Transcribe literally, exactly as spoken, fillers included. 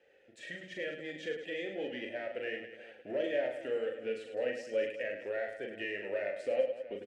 Two championship game will be happening right after this Rice Lake and Grafton game wraps up with